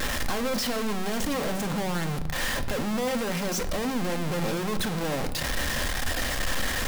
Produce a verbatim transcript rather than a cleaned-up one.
I will tell you nothing of the horn, but never has anyone been able to wear it.